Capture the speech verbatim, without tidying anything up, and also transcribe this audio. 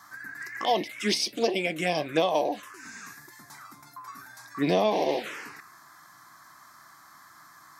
Oh, you're splitting again. No. No.